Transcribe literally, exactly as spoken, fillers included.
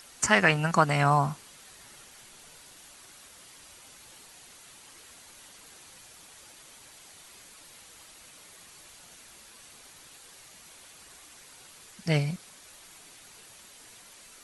차이가 있는 거네요. 네.